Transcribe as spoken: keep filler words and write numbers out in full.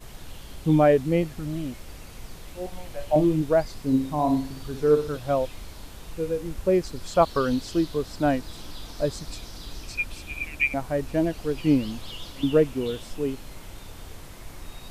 whom I had made for me, told me that only rest and calm could preserve her health, so that in place of supper and sleepless nights, I succeeded in substituting a hygienic regime and regular sleep.